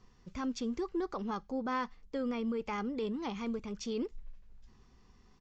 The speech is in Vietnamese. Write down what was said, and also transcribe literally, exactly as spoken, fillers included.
thăm chính thức nước Cộng hòa Cuba từ ngày mười tám đến ngày hai mươi tháng chín.